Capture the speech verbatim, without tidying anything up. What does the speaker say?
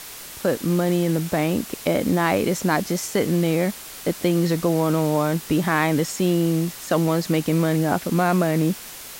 put money in the bank at night. It's not just sitting there, that things are going on behind the scenes. Someone's making money off of my money.